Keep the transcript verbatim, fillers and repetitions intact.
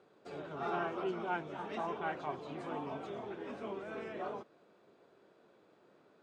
只可在另案召开考绩会研究。